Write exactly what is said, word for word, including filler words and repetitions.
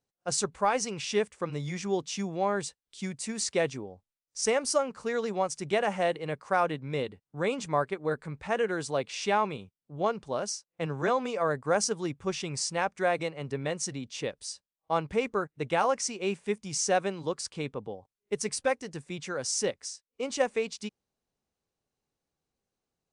A surprising shift from the usual Q one's Q two schedule. Samsung clearly wants to get ahead in a crowded mid-range market where competitors like Xiaomi, OnePlus, and Realme are aggressively pushing Snapdragon and Dimensity chips. On paper, the Galaxy A fifty-seven looks capable. It's expected to feature a six inch F H D